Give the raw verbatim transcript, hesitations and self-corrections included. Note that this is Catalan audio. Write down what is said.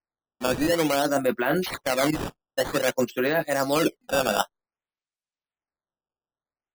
Masia anomenada també Plans, que abans de ser reconstruïda era molt de navegar.